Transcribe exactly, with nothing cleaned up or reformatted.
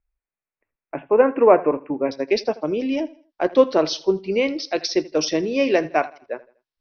Es poden trobar tortugues d'aquesta família a tots els continents excepte Oceania i l'Antàrtida.